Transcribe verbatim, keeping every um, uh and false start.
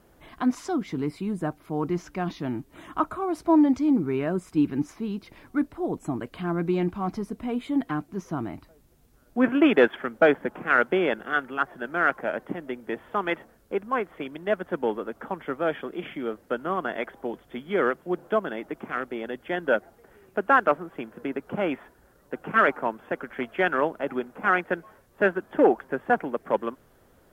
and socialists use that for discussion. Our correspondent in Rio, Stephen Sveach, reports on the Caribbean participation at the summit. With leaders from both the Caribbean and Latin America attending this summit, it might seem inevitable that the controversial issue of banana exports to Europe would dominate the Caribbean agenda. But that doesn't seem to be the case. The CARICOM Secretary-General, Edwin Carrington, says that talks to settle the problem